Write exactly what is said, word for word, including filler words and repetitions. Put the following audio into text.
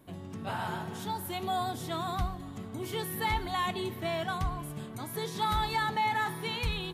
Chant c'est mon chant, où je sème la différence. Dans ce chant, il y a mes racines.